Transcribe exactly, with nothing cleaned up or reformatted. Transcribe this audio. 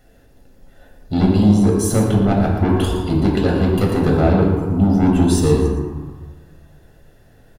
L'église Saint-Thomas-Apôtre est déclarée cathédrale nouveau diocèse.